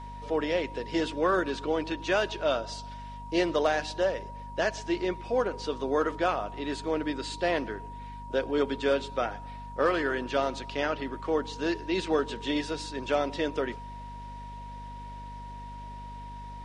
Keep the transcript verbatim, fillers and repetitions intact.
forty-eight, that His Word is going to judge us in the last day. That's the importance of the Word of God. It is going to be the standard that we'll be judged by. Earlier in John's account, he records th- these words of Jesus in John ten thirty.